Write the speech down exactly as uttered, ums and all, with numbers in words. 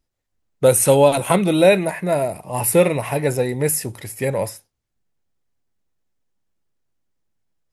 بس هو الحمد لله ان احنا عاصرنا حاجة زي ميسي وكريستيانو اصلا.